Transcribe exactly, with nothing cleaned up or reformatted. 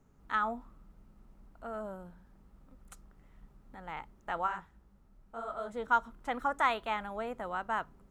เอาเออนั่นแหละแต่ว่าเออเออฉันเขาฉันเข้าใจแกนะเว้ยแต่ว่าแบบ